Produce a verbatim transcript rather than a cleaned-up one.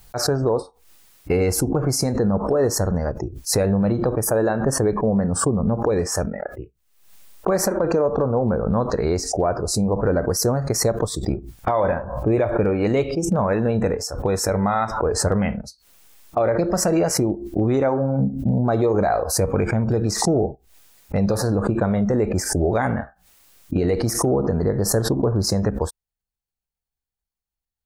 caso es dos, eh, su coeficiente no puede ser negativo. O sea, el numerito que está delante se ve como menos uno, no puede ser negativo. Puede ser cualquier otro número, ¿no? tres, cuatro, cinco, pero la cuestión es que sea positivo. Ahora, tú dirás, pero ¿y el X? No, él no interesa. Puede ser más, puede ser menos. Ahora, ¿qué pasaría si hubiera un, un mayor grado? O sea, por ejemplo, X cubo. Entonces, lógicamente, el X cubo gana. Y el X cubo tendría que ser su coeficiente positivo.